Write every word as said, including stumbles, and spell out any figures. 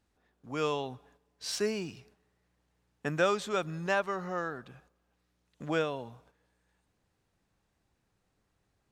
will see. And those who have never heard will